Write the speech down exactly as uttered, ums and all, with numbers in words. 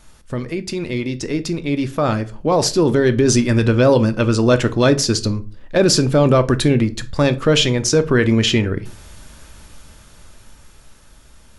From eighteen eighty to eighteen eighty-five, while still very busy in the development of his electric light system, Edison found opportunity to plant crushing and separating machinery.